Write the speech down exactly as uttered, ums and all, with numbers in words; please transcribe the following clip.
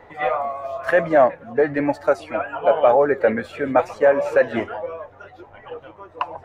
Très bien, belle démonstration. La parole est à Monsieur Martial Saddier.